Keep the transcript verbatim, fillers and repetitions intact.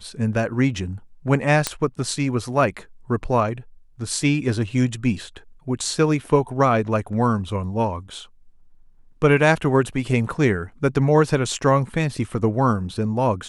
in that region, when asked what the sea was like, replied, "The sea is a huge beast, which silly folk ride like worms on logs." But it afterwards became clear that the Moors had a strong fancy for the worms and logs